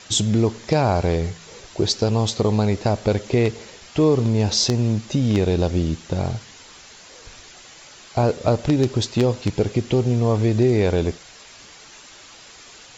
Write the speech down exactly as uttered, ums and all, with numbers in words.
sbloccare questa nostra umanità perché torni a sentire la vita, a aprire questi occhi perché tornino a vedere le